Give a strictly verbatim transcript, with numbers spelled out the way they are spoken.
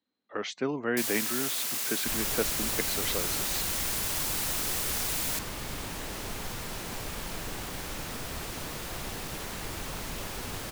are still very dangerous and physically testing exercises.